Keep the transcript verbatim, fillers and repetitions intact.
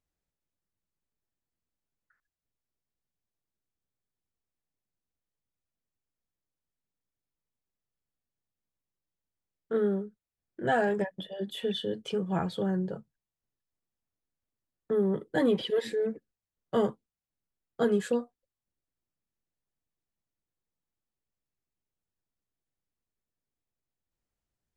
嗯，那感觉确实挺划算的。嗯，那你平时，嗯嗯，你说，